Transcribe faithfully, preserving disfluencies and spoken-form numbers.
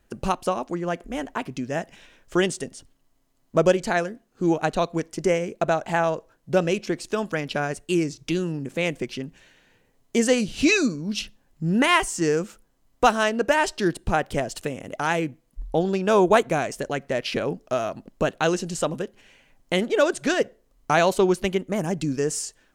that pops off where you're like, man, I could do that. For instance, my buddy Tyler, who I talked with today about how the Matrix film franchise is doomed to fan fiction, is a huge, massive Behind the Bastards podcast fan. I only know white guys that like that show, um, but I listened to some of it, and, you know, it's good. I also was thinking, man, I do this